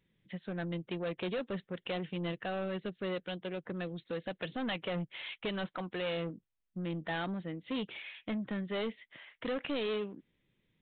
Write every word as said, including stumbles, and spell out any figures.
solamente igual que yo, pues porque al fin y al cabo eso fue de pronto lo que me gustó de esa persona, que, que nos complementábamos en sí. Entonces creo que